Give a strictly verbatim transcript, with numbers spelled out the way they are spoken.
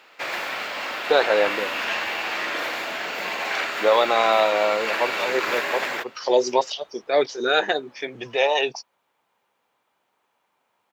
فيها كلام بقى. لو انا برضه عليك فتره كنت خلاص بصحى وبتاع وسلام في البدايه